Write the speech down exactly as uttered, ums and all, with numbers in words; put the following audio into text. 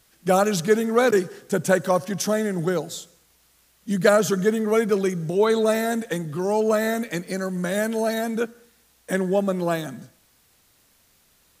God is getting ready to take off your training wheels. You guys are getting ready to leave boy land and girl land and inner man land and woman land.